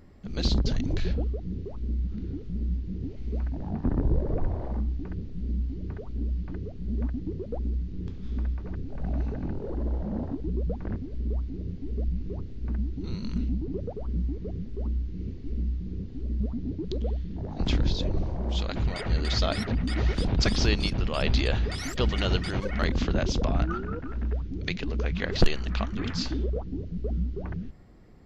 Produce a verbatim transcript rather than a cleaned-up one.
A missile tank. So I come out on the other side. It's actually a neat little idea. Build another room right for that spot. Make it look like you're actually in the conduits.